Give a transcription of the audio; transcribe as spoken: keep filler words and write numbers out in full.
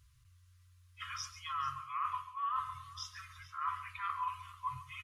Christian Radbran wuchs in Südafrika auf und